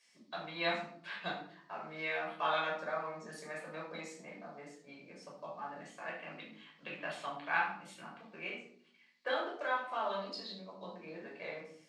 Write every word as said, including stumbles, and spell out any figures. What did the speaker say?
A minha a minha fala natural, vamos dizer assim, mas também o conhecimento, uma vez que eu sou formada nessa área, tenho habili habilitação pra ensinar português, tanto pra falantes de língua portuguesa, que é